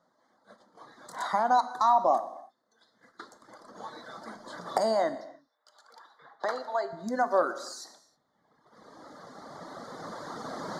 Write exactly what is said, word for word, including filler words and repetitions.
Hannah Abba, and Beyblade Universe.